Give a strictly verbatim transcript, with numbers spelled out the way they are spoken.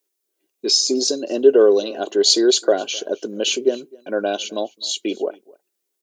His season ended early after a serious crash at the Michigan International Speedway.